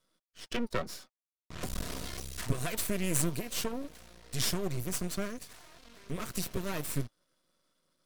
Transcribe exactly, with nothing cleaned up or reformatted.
Stimmt das? Bereit für die So geht Show? Die Show, die Wissenszeit? Mach dich bereit für